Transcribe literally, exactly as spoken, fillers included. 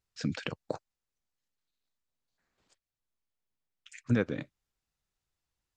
말씀드렸고. 네네.